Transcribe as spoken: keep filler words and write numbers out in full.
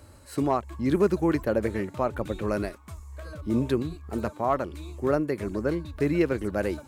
சுமார் இருபது கோடி தடவைகள் பார்க்கப்பட்டுள்ளன. இன்றும் அந்த பாடல் குழந்தைகள் முதல் பெரியவர்கள் வரை